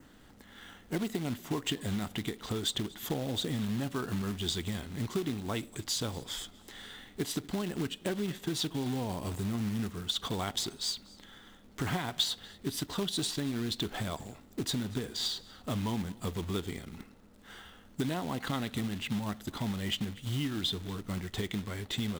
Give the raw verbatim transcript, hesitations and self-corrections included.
Everything unfortunate enough to get close to it falls and never emerges again, including light itself. It's the point at which every physical law of the known universe collapses. Perhaps it's the closest thing there is to hell. It's an abyss, a moment of oblivion. The now iconic image marked the culmination of years of work undertaken by a team of